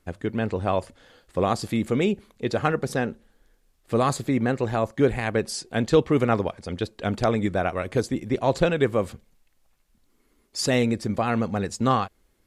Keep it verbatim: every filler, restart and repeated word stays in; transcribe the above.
have good mental health philosophy. For me, it's one hundred percent philosophy, mental health, good habits, until proven otherwise. I'm just, I'm telling you that outright, because the, the alternative of saying it's environment when it's not